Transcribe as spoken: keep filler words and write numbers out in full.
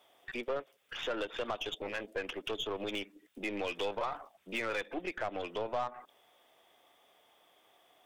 să lăsăm acest moment pentru toți românii din Moldova, din Republica Moldova,